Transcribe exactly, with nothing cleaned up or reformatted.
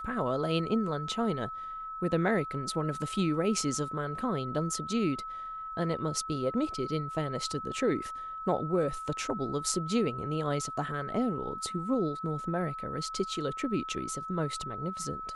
power lay in inland China, with Americans one of the few races of mankind unsubdued, and it must be admitted, in fairness to the truth, not worth the trouble of subduing in the eyes of the Han Airlords who ruled North America as titular tributaries of the Most Magnificent.